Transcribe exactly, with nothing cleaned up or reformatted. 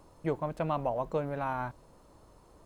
อยู่ก็จะมาบอกว่าเกินเวลา